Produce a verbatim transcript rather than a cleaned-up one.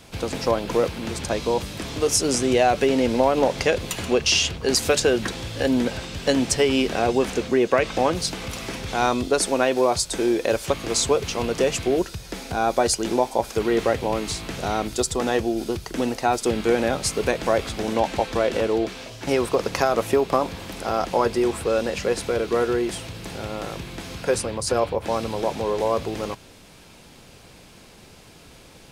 Doesn't try and grip and just take off. This is the uh, B and M line lock kit, which is fitted in, in T uh, with the rear brake lines. Um, this will enable us to, at a flick of a switch on the dashboard, uh, basically lock off the rear brake lines, um, just to enable, the, when the car's doing burnouts, the back brakes will not operate at all. Here we've got the Carter fuel pump, uh, ideal for naturally aspirated rotaries. Uh, personally myself, I find them a lot more reliable than a